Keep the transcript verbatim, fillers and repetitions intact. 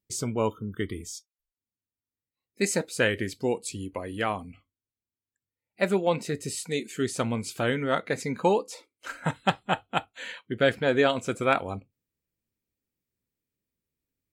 some welcome goodies. This episode is brought to you by Yarn. Ever wanted to snoop through someone's phone without getting caught? We both know the answer to that one.